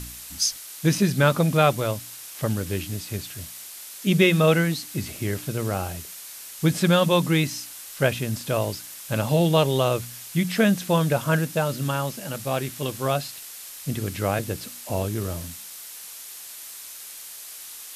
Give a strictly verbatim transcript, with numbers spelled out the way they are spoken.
This is Malcolm Gladwell from Revisionist History. eBay Motors is here for the ride. With some elbow grease, fresh installs, and a whole lot of love, you transformed one hundred thousand miles and a body full of rust into a drive that's all your own.